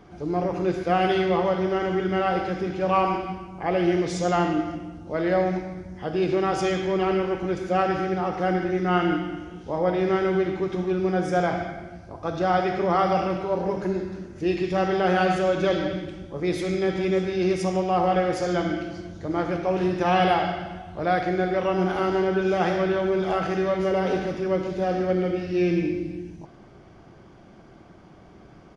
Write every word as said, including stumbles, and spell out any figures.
ثم الركن الثاني وهو الإيمان بالملائكة الكرام عليهم السلام. واليوم حديثنا سيكون عن الركن الثالث من أركان الإيمان وهو الإيمان بالكتب المنزلة. وقد جاء ذكر هذا الركن في كتاب الله عز وجل وفي سنة نبيه صلى الله عليه وسلم، كما في قوله تعالى: ولكن البر من آمن بالله واليوم الآخر والملائكة والكتاب والنبيين.